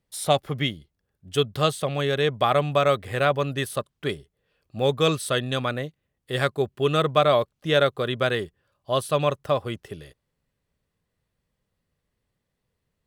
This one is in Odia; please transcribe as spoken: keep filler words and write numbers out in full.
ସଫ୍‌ବୀ, ଯୁଦ୍ଧ ସମୟରେ ବାରମ୍ବାର ଘେରାବନ୍ଦୀ ସତ୍ତ୍ୱେ ମୋଗଲ ସୈନ୍ୟମାନେ ଏହାକୁ ପୁନର୍ବାର ଅକ୍ତିଆର କରିବାରେ ଅସମର୍ଥ ହୋଇଥିଲେ ।